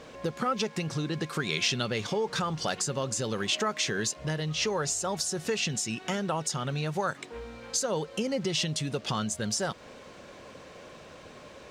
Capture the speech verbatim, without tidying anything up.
The project included the creation of a whole complex of auxiliary structures that ensure self-sufficiency and autonomy of work. So, in addition to the ponds themselves,